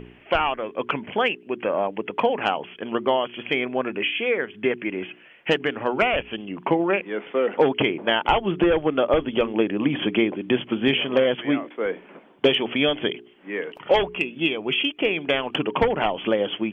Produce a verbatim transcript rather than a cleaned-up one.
filed a, a complaint with the uh, with the courthouse in regards to saying one of the sheriff's deputies had been harassing you, correct? Yes, sir. Okay. Now, I was there when the other young lady, Lisa, gave the disposition last week. Fiance. That's your fiance? Yes. Okay, yeah. Well, she came down to the courthouse last week